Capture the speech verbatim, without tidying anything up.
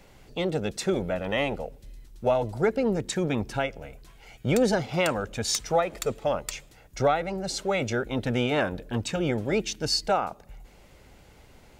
into the tube at an angle. While gripping the tubing tightly, use a hammer to strike the punch, driving the swager into the end until you reach the stop